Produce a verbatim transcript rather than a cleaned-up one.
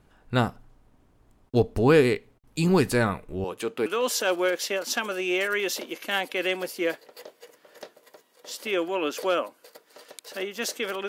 那我不会因为这样我就对。It also works out some of the areas that you can't get in with your steel wool as well. So you just give it a little